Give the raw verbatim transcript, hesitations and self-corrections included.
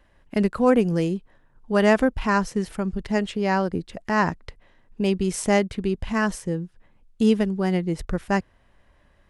and accordingly, whatever passes from potentiality to act may be said to be passive even when it is perfect.